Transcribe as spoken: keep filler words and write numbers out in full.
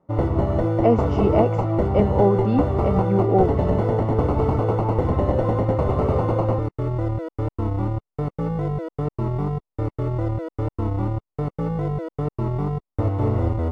S G X, M O D, and U O P.